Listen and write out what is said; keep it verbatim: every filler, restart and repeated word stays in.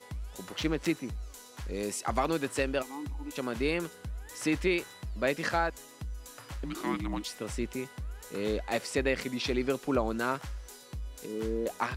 אנחנו פוגשים את סיטי, עברנו את דצמבר, עברנו את חודש המדהים, סיטי, בית אחד, בחרות למונצ'סטר סיטי, ההפסד היחידי של ליברפול העונה,